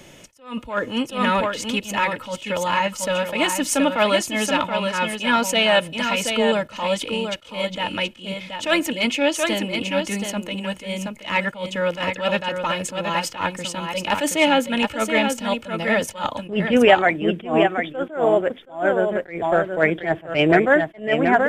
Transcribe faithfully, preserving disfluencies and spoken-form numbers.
So important, so you know, important, it just keeps you know, agriculture keeps alive. Agriculture so if alive. I guess if some so of our listeners at home have, you know, say a have, high school or college age kid that might be showing some interest in, you know, doing something within agriculture, whether that's buying some livestock or something, F S A has many programs to help them there as well. We do. We have our youth. We have our youth. Those are a little bit smaller. Those are for four H and F F A members. And then we have